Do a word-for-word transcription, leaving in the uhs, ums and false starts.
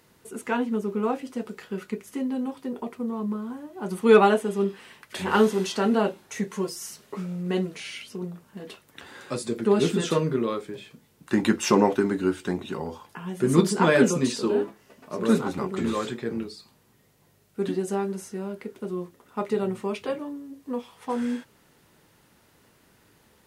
Es ist gar nicht mehr so geläufig, der Begriff. Gibt es den denn noch, den Otto Normal? Also früher war das ja so ein, keine Ahnung, so ein Standardtypus Mensch. So ein halt also der Begriff ist schon geläufig. Den gibt es schon noch, den Begriff, denke ich auch. Benutzt man jetzt nicht so. Oder? Aber das ist die Leute kennen das. Würdet ihr sagen, dass es ja gibt? Also habt ihr da eine Vorstellung noch von?